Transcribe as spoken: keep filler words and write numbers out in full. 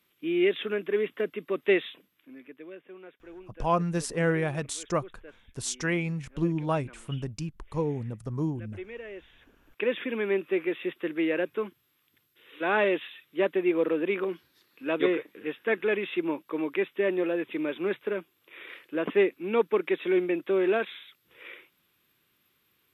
Y es una entrevista tipo test. Upon this area had struck the strange blue light from the deep cone of the moon. ¿Crees firmemente que existe el Villarato? La A es, ya te digo, Rodrigo. La B, está clarísimo como que este año la décima es nuestra. La C, no porque se lo inventó el as.